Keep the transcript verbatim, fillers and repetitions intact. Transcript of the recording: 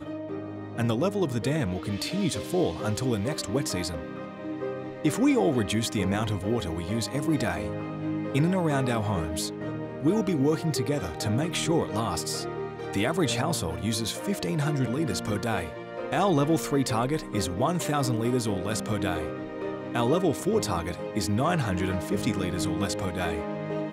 And the level of the dam will continue to fall until the next wet season. If we all reduce the amount of water we use every day, in and around our homes, we will be working together to make sure it lasts. The average household uses fifteen hundred litres per day. Our level three target is one thousand litres or less per day. Our level four target is nine hundred fifty litres or less per day.